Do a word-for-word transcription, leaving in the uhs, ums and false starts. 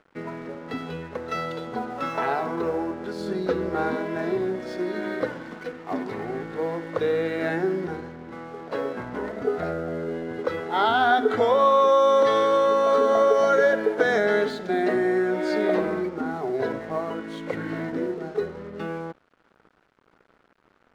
I rode to see my Nancy. I rode both day and night. I courted fairest Nancy, my own heart's true delight.